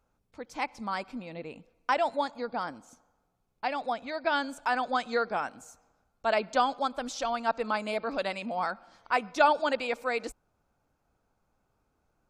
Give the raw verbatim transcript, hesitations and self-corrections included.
Protect my community. I don't want your guns. I don't want your guns. I don't want your guns. But I don't want them showing up in my neighborhood anymore. I don't want to be afraid to